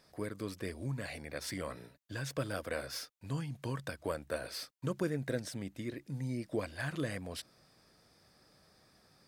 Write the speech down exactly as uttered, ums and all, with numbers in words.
Recuerdos de una generación. Las palabras, no importa cuántas, no pueden transmitir ni igualar la emoción